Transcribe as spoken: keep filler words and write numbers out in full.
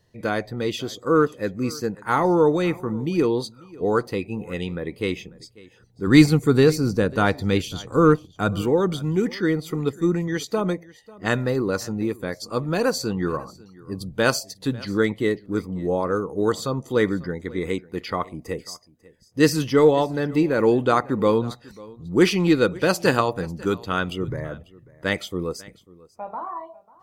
diatomaceous earth at least an hour away from meals or taking any medications. The reason for this is that diatomaceous earth absorbs nutrients from the food in your stomach and may lessen the effects of medicine you're on. It's best to drink it with water or some flavored drink if you hate the chalky taste. This is Joe Alton, M D, that old Doctor Bones, wishing you the best of health and good times or bad. Thanks for listening. Bye-bye.